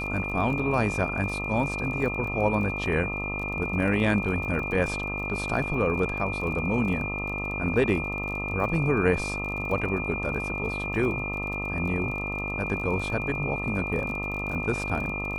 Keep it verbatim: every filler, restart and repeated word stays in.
and found Eliza ensconced in the upper hall on a chair, with Marianne doing her best to stifle her with household ammonia, and Liddy rubbing her wrists, whatever good that is supposed to do. I knew that the ghost had been walking again, and this time